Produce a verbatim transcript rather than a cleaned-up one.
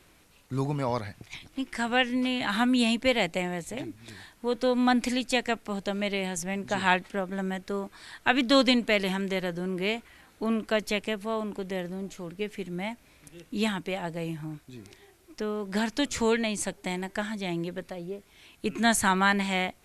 लोगों में और है? नहीं, खबर नहीं, हम यहीं पे रहते हैं वैसे। जी, जी। वो तो मंथली चेकअप होता, मेरे हस्बैंड का हार्ट प्रॉब्लम है, तो अभी दो दिन पहले हम देहरादून गए, उनका चेकअप हुआ, उनको देहरादून छोड़ के फिर मैं यहाँ पे आ गई हूँ। तो घर तो छोड़ नहीं सकते हैं ना, कहाँ जाएंगे बताइए, इतना सामान है,